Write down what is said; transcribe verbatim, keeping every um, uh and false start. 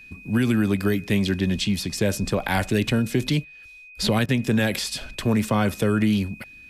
really, really great things or didn't achieve success until after they turned fifty. So I think the next twenty-five, thirty,